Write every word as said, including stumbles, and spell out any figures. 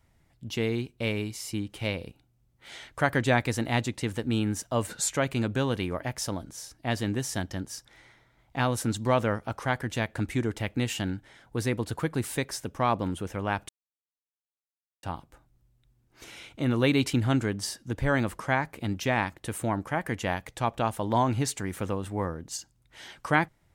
J A C K. Crackerjack is an adjective that means of striking ability or excellence, as in this sentence. Allison's brother, a crackerjack computer technician, was able to quickly fix the problems with her laptop. In the late eighteen hundreds, the pairing of crack and jack to form crackerjack topped off a long history for those words. Crack